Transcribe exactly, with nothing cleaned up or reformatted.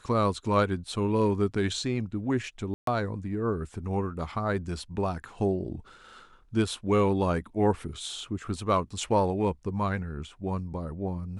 Clouds glided so low that they seemed to wish to lie on the earth in order to hide this black hole, this well-like orifice which was about to swallow up the miners one by one.